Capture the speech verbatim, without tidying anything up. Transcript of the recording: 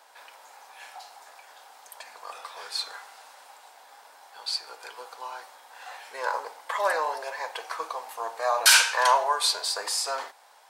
Take them up closer. You'll see what they look like. Now, I'm probably only going to have to cook them for about an hour since they soak